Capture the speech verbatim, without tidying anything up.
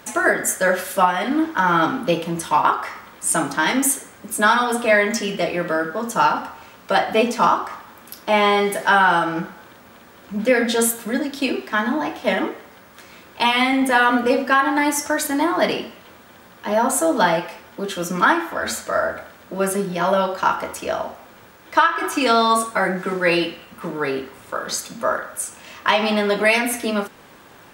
Birds, they're fun, um, they can talk sometimes. It's not always guaranteed that your bird will talk, but they talk, and um, they're just really cute, kind of like him, and um, they've got a nice personality. I also like, which was my first bird, was a yellow cockatiel. Cockatiels are great, great first birds. I mean, in the grand scheme of